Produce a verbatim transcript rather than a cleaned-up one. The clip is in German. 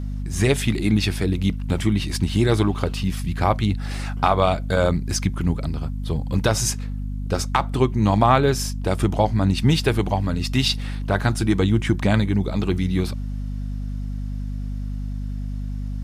sehr viel ähnliche Fälle gibt. Natürlich ist nicht jeder so lukrativ wie Kapi, aber ähm, es gibt genug andere. So, und das ist das Abdrücken Normales. Dafür braucht man nicht mich, dafür braucht man nicht dich. Da kannst du dir bei YouTube gerne genug andere Videos